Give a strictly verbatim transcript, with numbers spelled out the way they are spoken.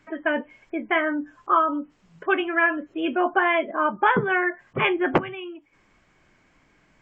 episode is them um putting around the steamboat, but uh, Butler ends up winning